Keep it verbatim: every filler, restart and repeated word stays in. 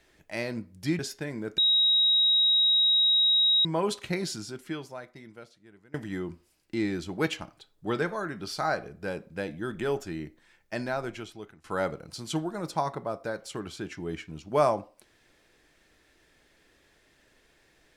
and do this thing that in most cases it feels like the investigative interview is a witch hunt where they've already decided that that you're guilty and now they're just looking for evidence. And so we're going to talk about that sort of situation as well.